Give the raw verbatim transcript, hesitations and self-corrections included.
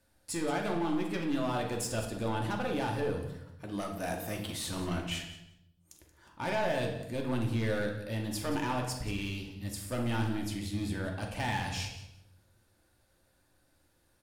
Two, I don't want, we've given you a lot of good stuff to go on. How about a Yahoo? I'd love that. Thank you so much. I got a good one here, and it's from Alex P. It's from Yahoo Answers user Akash.